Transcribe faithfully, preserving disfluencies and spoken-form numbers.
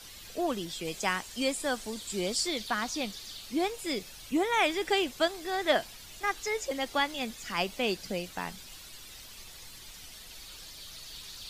物理学家约瑟夫爵士发现原子原来也是可以分割的，那之前的观念才被推翻。